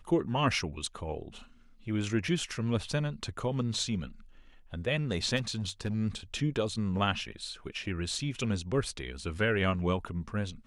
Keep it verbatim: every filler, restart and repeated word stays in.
Court-martial was called. He was reduced from lieutenant to common seaman, and then they sentenced him to two dozen lashes, which he received on his birthday as a very unwelcome present.